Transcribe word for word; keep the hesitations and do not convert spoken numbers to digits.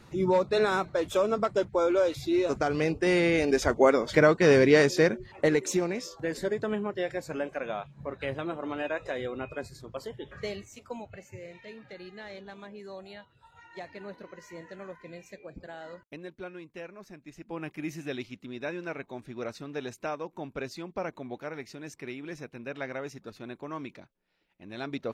Y voten las personas para que el pueblo decida. Totalmente en desacuerdo. Creo que debería de ser elecciones. Del sí ahorita mismo tiene que ser la encargada, porque es la mejor manera que haya una transición pacífica. Del sí como presidenta interina es la más idónea, ya que nuestro presidente nos los tiene secuestrados. En el plano interno se anticipa una crisis de legitimidad y una reconfiguración del Estado con presión para convocar elecciones creíbles y atender la grave situación económica. En el ámbito